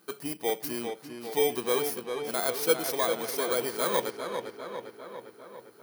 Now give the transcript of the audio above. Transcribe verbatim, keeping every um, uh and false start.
the people to full devotion. And I've said this a lot, I'm going to say it right here. I love it. I love it. I love it. I love it.